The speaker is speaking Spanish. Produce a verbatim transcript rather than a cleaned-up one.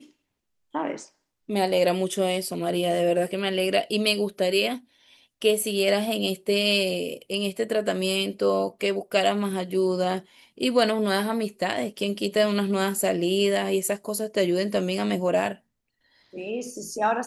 ¿sabes? Me alegra mucho eso, María, de verdad que me alegra y me gustaría que siguieras en este, en este tratamiento, que buscaras más ayuda y bueno, nuevas amistades, quien quita unas nuevas salidas y esas cosas te ayuden también a mejorar. Sí, sí, sí, ahora